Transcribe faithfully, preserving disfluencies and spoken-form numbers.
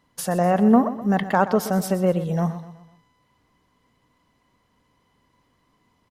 Salerno, Mercato San Severino.